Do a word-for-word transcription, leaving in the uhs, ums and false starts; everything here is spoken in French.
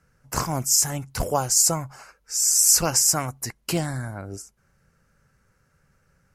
trente-cinq trois cent soixante-quinze.